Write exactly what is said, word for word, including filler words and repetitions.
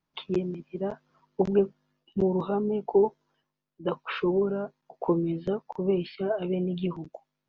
akiyemerera ubwe mu ruhame ko adashobora gukomeza kubeshya abenegihugu